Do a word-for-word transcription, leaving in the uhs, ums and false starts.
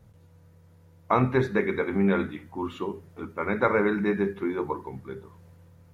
Antes de que termine el discurso, el planeta rebelde es destruido por completo.